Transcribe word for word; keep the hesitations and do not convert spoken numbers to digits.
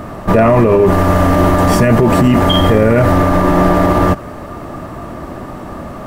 download, sample keep here.